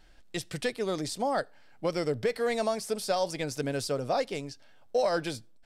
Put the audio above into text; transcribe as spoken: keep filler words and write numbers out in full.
is particularly smart, whether they're bickering amongst themselves against the Minnesota Vikings or just